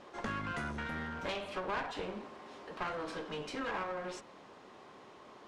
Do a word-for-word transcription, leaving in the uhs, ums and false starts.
Thanks for watching. The puzzle took me two hours.